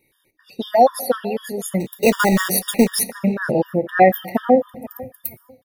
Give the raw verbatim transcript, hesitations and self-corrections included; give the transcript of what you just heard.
He also uses an image to stream over Archive.